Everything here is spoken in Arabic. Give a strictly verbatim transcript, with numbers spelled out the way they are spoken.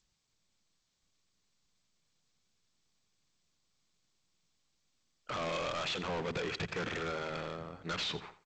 آه عشان هو بدأ يفتكر آه نفسه.